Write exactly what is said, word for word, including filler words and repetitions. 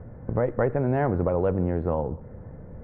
Right, right then and there, I was about eleven years old.